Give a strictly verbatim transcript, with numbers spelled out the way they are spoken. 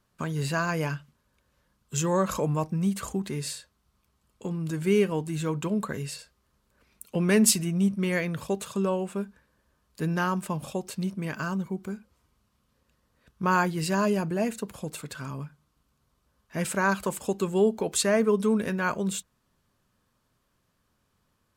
van Jesaja. Zorgen om wat niet goed is. Om de wereld die zo donker is. Om mensen die niet meer in God geloven, de naam van God niet meer aanroepen. Maar Jesaja blijft op God vertrouwen. Hij vraagt of God de wolken opzij wil doen en naar ons